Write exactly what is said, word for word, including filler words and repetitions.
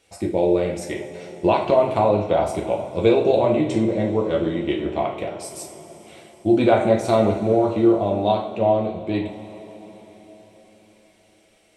Basketball landscape. Locked On College Basketball, available on YouTube and wherever you get your podcasts. We'll be back next time with more here on Locked On Big